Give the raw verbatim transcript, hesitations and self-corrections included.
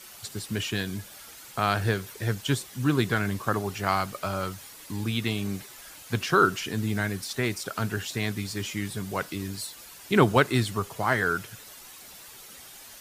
Justice Mission uh, have have just really done an incredible job of leading the church in the United States to understand these issues and what is, you know, what is required